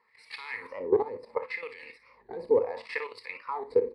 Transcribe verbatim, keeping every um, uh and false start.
times and rights for children, as well as children's encountered